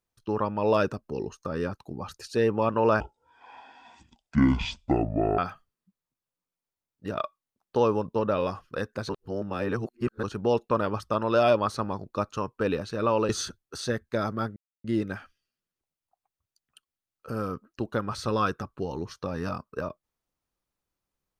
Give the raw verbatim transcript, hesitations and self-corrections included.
Tuuraman laitapuolustaja jatkuvasti. Se ei vaan ole kestävää. Ja toivon todella, että se Tuuma Ilhuki Boltonia vastaan oli aivan sama kuin katsoa peliä. Siellä olisi sekä McGinn ö, tukemassa laitapuolustajaa ja, ja